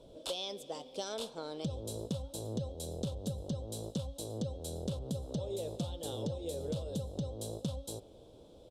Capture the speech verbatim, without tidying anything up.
Band's back on, honey. Oye, pana, oye, brother.